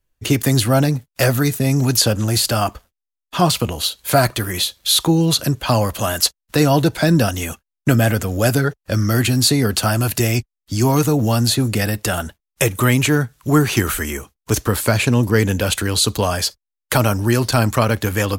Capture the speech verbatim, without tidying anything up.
keep things running, everything would suddenly stop. Hospitals, factories, schools, and power plants, they all depend on you. No matter the weather, emergency, or time of day, you're the ones who get it done. At Grainger, we're here for you with professional-grade industrial supplies. Count on real-time product availability